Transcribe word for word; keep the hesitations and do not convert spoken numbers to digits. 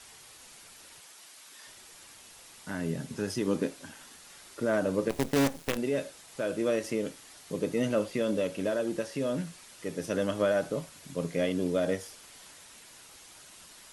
Ah, ya. Entonces sí, porque, claro, porque tú tienes- tendría, claro, te iba a decir, porque tienes la opción de alquilar habitación, que te sale más barato, porque hay lugares.